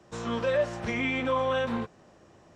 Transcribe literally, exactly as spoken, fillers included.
Su destino en